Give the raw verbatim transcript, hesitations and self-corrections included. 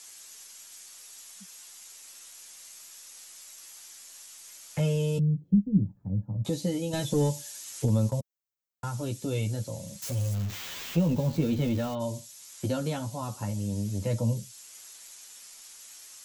哎，其实也还好，就是应该说我们公司它会对那种，哎，因为我们公司有一些比较比较量化排名，你在公